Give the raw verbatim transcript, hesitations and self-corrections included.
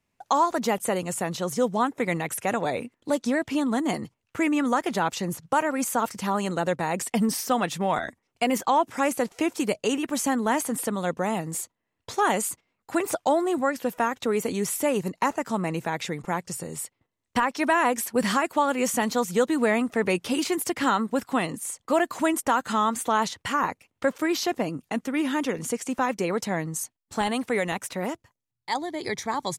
All the jet-setting essentials you'll want for your next getaway, like European linen, premium luggage options, buttery soft Italian leather bags, and so much more. And is all priced at fifty to eighty percent less than similar brands. Plus, Quince only works with factories that use safe and ethical manufacturing practices. Pack your bags with high-quality essentials you'll be wearing for vacations to come with Quince. Go to quince.com slash pack for free shipping and three sixty-five day returns. Planning for your next trip? Elevate your travel